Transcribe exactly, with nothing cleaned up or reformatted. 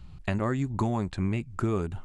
And are you going to make good